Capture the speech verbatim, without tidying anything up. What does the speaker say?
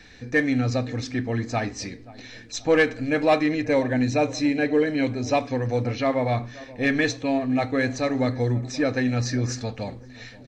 Теми на затворски полицајци. Според невладините организации, најголемиот затвор во државава е место на кое царува корупцијата и насилството.